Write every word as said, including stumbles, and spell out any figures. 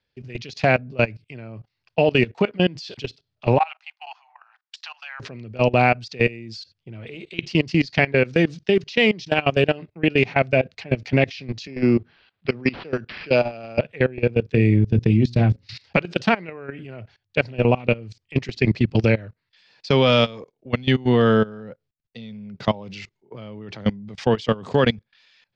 They just had, like, you know, all the equipment, just a lot of people who were still there from the Bell Labs days. You know, A T and T's kind of, they've they've changed now. They don't really have that kind of connection to the research uh, area that they that they used to have. But at the time, there were, you know, definitely a lot of interesting people there. So uh, when you were in college, uh, we were talking before we started recording,